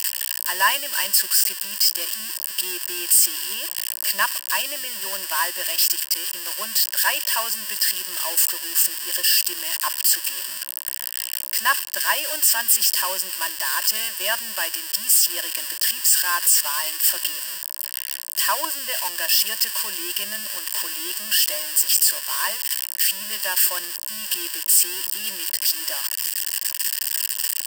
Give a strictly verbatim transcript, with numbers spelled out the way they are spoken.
Allein im Einzugsgebiet der I G B C E knapp eine Million Wahlberechtigte in rund dreitausend Betrieben aufgerufen, ihre Stimme abzugeben. Knapp dreiundzwanzigtausend Mandate werden bei den diesjährigen Betriebsratswahlen vergeben. Tausende engagierte Kolleginnen und Kollegen stellen sich zur Wahl, viele davon I G B C E-Mitglieder.